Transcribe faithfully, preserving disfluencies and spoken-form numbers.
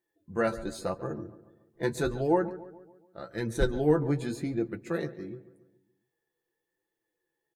breast his supper, and said, Lord, uh, and said, Lord, which is he that betrayeth thee?